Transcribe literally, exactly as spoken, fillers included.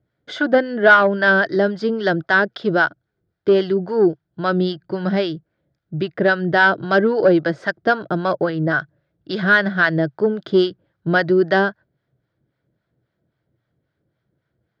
ꯁꯨꯗꯟ ꯔꯥꯎꯅ ꯂꯝꯖꯤꯡ ꯂꯝꯇꯥꯛꯈꯤꯕ ꯇꯦꯂꯨꯒꯨ ꯃꯃꯤ ꯀꯨꯝꯍꯩ ꯕꯤꯀ꯭ꯔꯝꯗ ꯃꯔꯨ ꯑꯣꯏꯕ ꯁꯛꯇꯝ ꯑꯃ ꯑꯣꯏꯅ ꯏꯍꯥꯟ ꯍꯥꯟꯅ ꯀꯨꯝꯈꯤ, ꯃꯗꯨꯗ